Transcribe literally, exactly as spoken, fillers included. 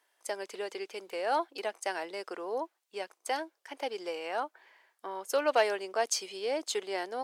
악장을 들려드릴 텐데요. 일 악장 알레그로, 이 악장 칸타빌레예요. 어, 솔로 바이올린과 지휘의 줄리아노